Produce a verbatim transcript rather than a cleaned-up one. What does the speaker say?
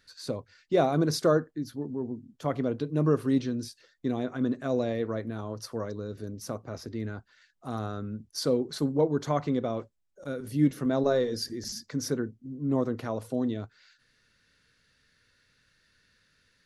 So yeah, I'm going to start. It's, we're, we're talking about a number of regions. You know, I, I'm in L A right now. It's where I live in South Pasadena. Um, so, so what we're talking about uh, viewed from L A is, is considered Northern California.